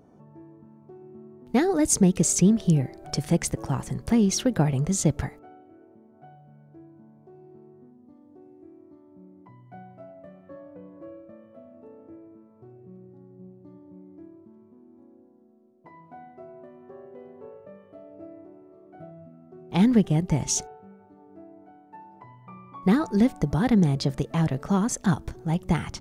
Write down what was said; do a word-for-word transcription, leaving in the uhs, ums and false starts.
Now let's make a seam here to fix the cloth in place regarding the zipper. And we get this. Now lift the bottom edge of the outer cloth up like that.